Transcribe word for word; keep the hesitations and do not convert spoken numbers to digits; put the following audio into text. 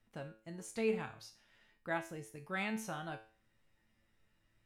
them in the State House. Grassley's the grandson of